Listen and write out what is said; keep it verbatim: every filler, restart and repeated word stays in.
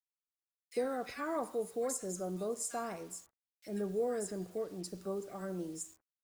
There are powerful forces on both sides, and the war is important to both armies.